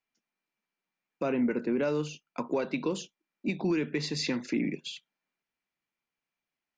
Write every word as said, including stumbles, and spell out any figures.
Para invertebrados acuáticos y cubre peces y anfibios.